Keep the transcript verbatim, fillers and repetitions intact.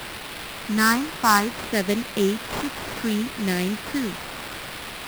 nine five seven eight six three nine two.